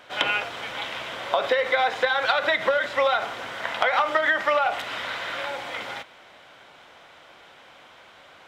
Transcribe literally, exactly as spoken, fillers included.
I'll take uh, Sam. I'll take Bergs for left. I got Umberger for left.